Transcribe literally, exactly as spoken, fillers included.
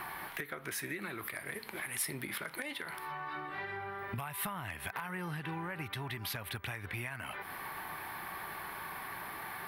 Take out the C D and I look at it, and it's in B flat major. By five, Ariel had already taught himself to play the piano.